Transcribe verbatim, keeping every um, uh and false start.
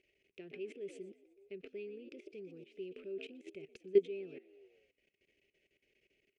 Dantes listened and plainly distinguished the approaching steps of the jailer.